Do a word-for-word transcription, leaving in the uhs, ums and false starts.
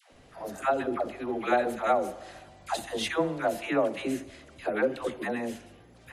concejal del Partido Popular en Zarauz, Ascensión García Ortiz y Alberto Jiménez